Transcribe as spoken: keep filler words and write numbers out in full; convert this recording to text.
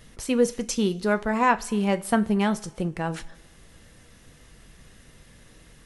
Perhaps he was fatigued, or perhaps he had something else to think of.